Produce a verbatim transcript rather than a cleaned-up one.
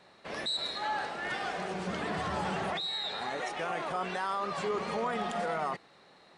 It's going to come down to a coin throw.